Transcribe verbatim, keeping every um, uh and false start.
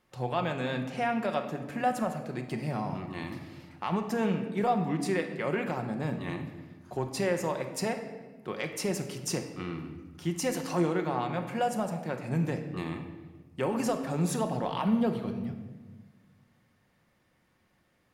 더 가면은 태양과 같은 플라즈마 상태도 있긴 해요. 음, 예. 아무튼 이러한 물질에 열을 가하면은 예. 고체에서 액체, 또 액체에서 기체, 음. 기체에서 더 열을 가하면 플라즈마 상태가 되는데 예. 여기서 변수가 바로 압력이거든요.